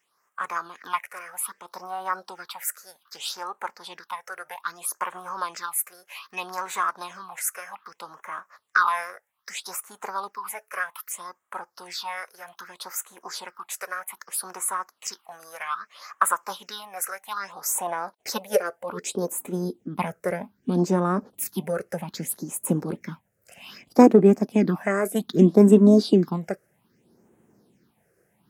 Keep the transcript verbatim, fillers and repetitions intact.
Adam, na kterého se patrně Jan Tuvačevský těšil, protože do této doby ani z prvního manželství neměl žádného mužského potomka, ale to štěstí trvalo pouze krátce, protože Jan Tuvačevský už roku čtrnáct set osmdesát tři umírá a za tehdy nezletilého syna přebírá poručnictví bratr manžela Ctibor Tuvačevský z Cimburka. V té době také dochází k intenzivnějším kontaktům